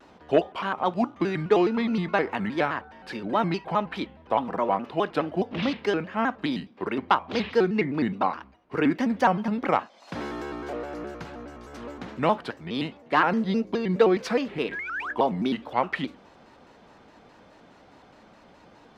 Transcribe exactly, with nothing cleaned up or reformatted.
พกพาอาวุธปืนโดยไม่มีใบอนุญาตถือว่ามีความผิดต้องระวังโทษจำคุกไม่เกินห้าปีหรือปรับไม่เกิน หนึ่งหมื่น บาทหรือทั้งจำทั้งปรับนอกจากนี้การยิงปืนโดยใช้เหตุก็มีความผิด